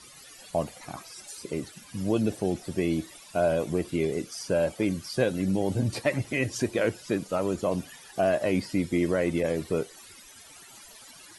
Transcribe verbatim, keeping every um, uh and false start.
podcasts. It's wonderful to be uh, with you. It's uh, been certainly more than ten years ago since I was on uh, A C B Radio, but